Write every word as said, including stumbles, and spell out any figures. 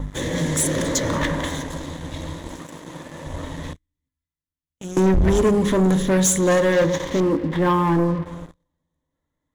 Exhale. A reading from the first letter of Saint John.